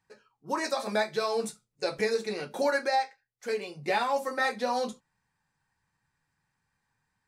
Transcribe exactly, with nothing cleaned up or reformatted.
What are your thoughts on Mac Jones? The Panthers getting a quarterback, trading down for Mac Jones.